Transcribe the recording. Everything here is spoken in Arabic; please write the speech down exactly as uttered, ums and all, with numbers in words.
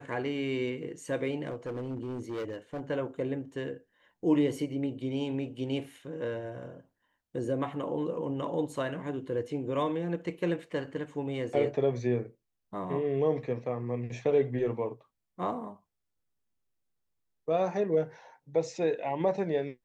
عليه سبعين او تمانين جنيه زيادة. فانت لو كلمت قول يا سيدي مية جنيه، مية جنيه في آه، زي ما احنا قلنا قلنا اونصا يعني واحد وتلاتين جرام، يعني بتتكلم في تلات آلاف ومية زيادة. تلات آلاف زيادة. اه. مم، ممكن فعلا، مش فرق كبير برضه. اه. فحلوة. بس عامة يعني